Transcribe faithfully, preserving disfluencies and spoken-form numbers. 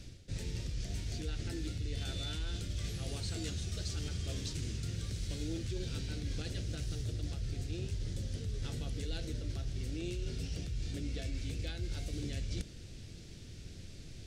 Silakan dipelihara kawasan yang sudah sangat bagus ini. Pengunjung akan banyak datang ke tempat ini apabila di tempat ini menjanjikan atau menyajikan